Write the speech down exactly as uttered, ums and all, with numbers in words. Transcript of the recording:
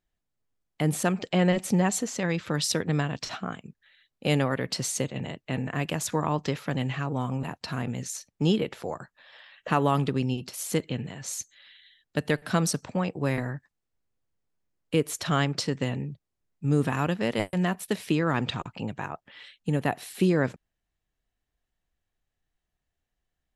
And some, and it's necessary for a certain amount of time in order to sit in it. And I guess we're all different in how long that time is needed for. How long do we need to sit in this? But there comes a point where it's time to then move out of it. And that's the fear I'm talking about. You know, that fear of